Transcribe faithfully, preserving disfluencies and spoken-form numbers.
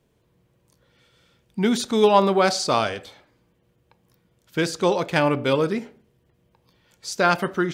New school on the West Side. Fiscal accountability. Staff appreciation.